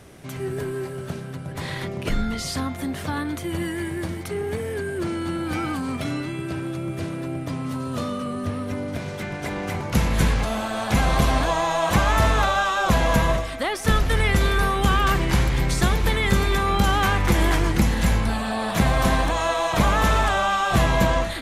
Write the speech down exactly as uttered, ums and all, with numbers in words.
Give me something fun to do. There's something in the water, something in the water.